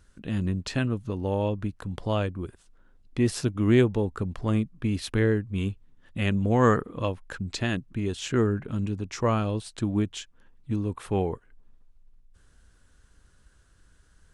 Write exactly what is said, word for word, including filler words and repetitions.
and intent of the law be complied with. Disagreeable complaint be spared me, and more of content be assured under the trials to which you look forward.